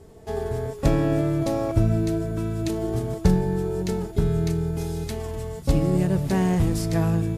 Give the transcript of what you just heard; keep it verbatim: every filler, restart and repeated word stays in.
You got a fast car,